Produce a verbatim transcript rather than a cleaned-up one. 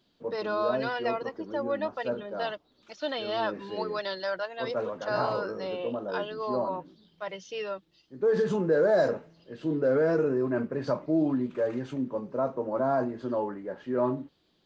Pero oportunidades no, que la verdad otros es que que está viven bueno más para cerca implementar. Es una de idea donde muy se buena, la verdad que no había corta el bacalao, escuchado de donde se de toman las algo decisiones. parecido. Entonces es un deber, es un deber de una empresa pública y es un contrato moral y es una obligación